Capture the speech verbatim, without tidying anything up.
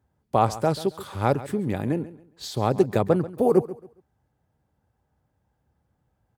Pasta سُک ہَر چُھ میانین سوادٕ گبن پوٗرٕ۔